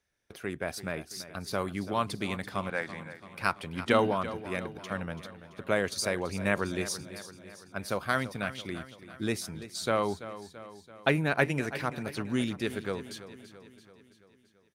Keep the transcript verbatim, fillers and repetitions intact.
three best mates, and so you want to be an accommodating captain. You don't want at the end of the tournament the players to say, well, he never listens. And so Harrington actually listened. So I think that I think as a captain that's a really difficult